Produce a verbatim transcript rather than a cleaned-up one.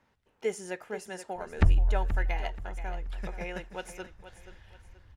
this is a Christmas, is a horror, Christmas movie. horror movie. Don't forget. Don't forget. I was kind of like, okay, like, what's the, what's the, what's the